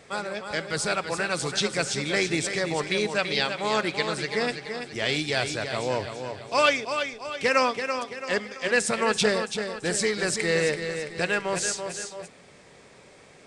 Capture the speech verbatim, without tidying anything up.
empezar a poner a sus chicas y ladies, qué bonita, mi amor, y que no sé qué, y ahí ya se acabó. Hoy quiero en, en esta noche decirles que tenemos